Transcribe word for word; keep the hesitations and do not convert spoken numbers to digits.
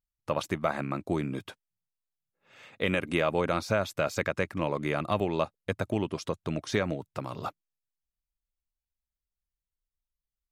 huomattavasti vähemmän kuin nyt. Energiaa voidaan säästää sekä teknologian avulla että kulutustottumuksia muuttamalla.